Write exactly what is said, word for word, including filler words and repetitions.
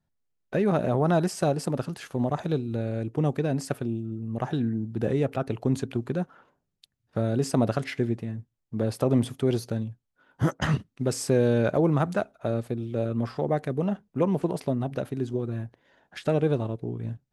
ايوه، هو انا لسه لسه ما دخلتش في مراحل ال- البونه وكده، انا لسه في المراحل البدائيه بتاعه الكونسبت وكده، فلسه ما دخلتش ريفيت يعني، بستخدم سوفت ويرز تانية. بس آه، اول ما هبدا آه، في المشروع بقى كبنى اللي هو المفروض اصلا هبدا فيه الاسبوع ده يعني، هشتغل ريفيت على طول يعني.